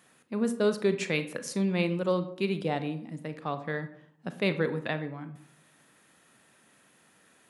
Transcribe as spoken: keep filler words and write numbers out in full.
It was those good traits that soon made little Giddy Gaddy, as they called her, a favorite with everyone.